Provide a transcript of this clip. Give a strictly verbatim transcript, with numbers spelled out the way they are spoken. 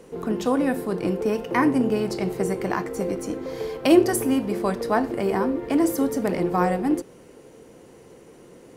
Control your food intake and engage in physical activity. Aim to sleep before twelve A M in a suitable environment.